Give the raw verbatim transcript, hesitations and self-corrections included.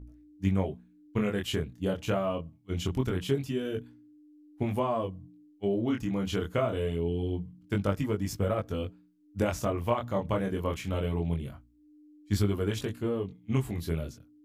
din nou, până recent. Iar ce a început recent e cumva o ultimă încercare, o tentativă disperată de a salva campania de vaccinare în România. Și se dovedește că nu funcționează.